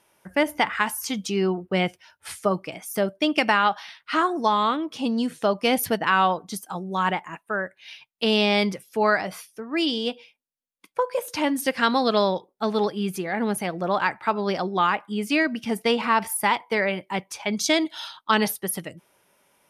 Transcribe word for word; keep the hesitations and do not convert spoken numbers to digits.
surface that has to do with focus. So think about how long can you focus without just a lot of effort? And for a three, focus tends to come a little, a little easier. I don't want to say a little, probably a lot easier because they have set their attention on a specific